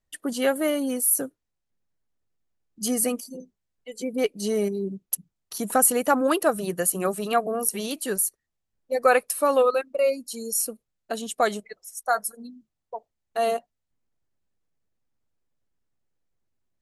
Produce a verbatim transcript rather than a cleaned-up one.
gente podia ver isso. Dizem que, de, de- que facilita muito a vida, assim. Eu vi em alguns vídeos e agora que tu falou, eu lembrei disso. A gente pode ver nos Estados Unidos. É,